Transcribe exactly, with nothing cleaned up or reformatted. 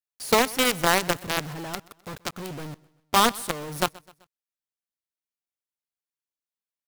سو سے زائد افراد ہلاک اور تقریباً پانچ سو زخمی.